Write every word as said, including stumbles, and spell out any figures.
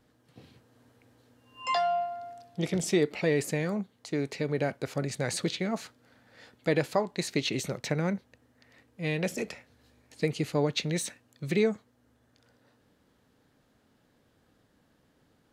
You can see it play a sound to tell me that the phone is not switching off. By default, this feature is not turned on. And that's it. Thank you for watching this video.